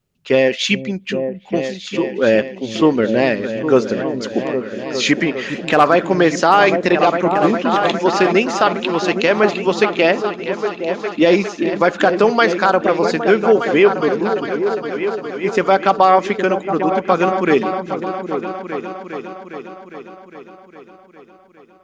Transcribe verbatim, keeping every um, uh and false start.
que é shipping to consu é, consumer, né? Customer, desculpa. Shipping, que ela vai começar a entregar produtos que você nem sabe que você quer, mas que você quer. E aí vai ficar tão mais caro para você devolver o produto e você vai acabar ficando com o produto e pagando por ele.